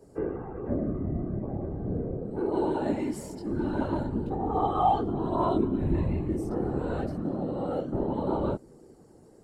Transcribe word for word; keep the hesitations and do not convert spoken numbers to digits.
I stand all amazed at the Lord.